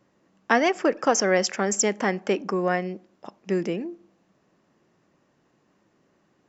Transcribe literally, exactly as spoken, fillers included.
are there food courts or restaurants near Tan Teck Guan Building